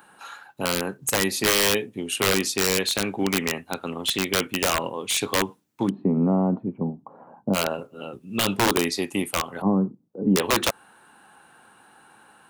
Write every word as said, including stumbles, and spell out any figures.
呃，在一些比如说一些山谷里面，它可能是一个比较适合步行啊这种呃呃漫步的一些地方，然后也会找